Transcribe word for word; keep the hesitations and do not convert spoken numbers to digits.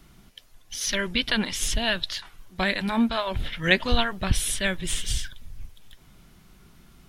Surbiton is served by a number of regular bus services.